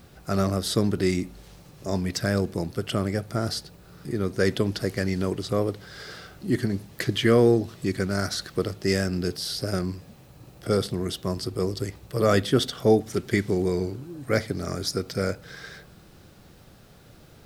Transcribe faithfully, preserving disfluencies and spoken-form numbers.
and I'll have somebody on my tail bumper trying to get past. You know, they don't take any notice of it. You can cajole, you can ask, but at the end it's um, personal responsibility. But I just hope that people will recognise that uh,